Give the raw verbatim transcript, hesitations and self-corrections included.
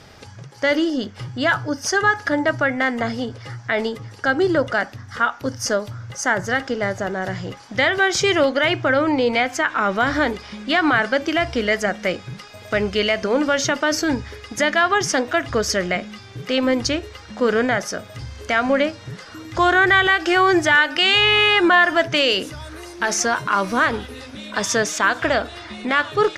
तरीही या उत्सवात खंड पडणार नाही आणि कमी लोकात हा उत्सव साजरा केला जाणार आहे। दरवर्षी रोगराई पळवून नेण्याचं आवाहन या मारबतीला केलं जातंय, पण गेल्या दोन वर्षापासून जगावर संकट कोसळलंय, ते म्हणजे कोरोनाचं। त्यामुळे कोरोनाला घेऊन जागे मारबते असं आव्हान, असं साकडं नागपूर